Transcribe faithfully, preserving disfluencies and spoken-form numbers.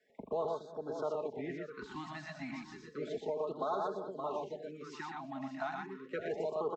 Posso começar a cobrir as suas residências. Tem suporte básico, uma ajuda inicial humanitária, que é prestado por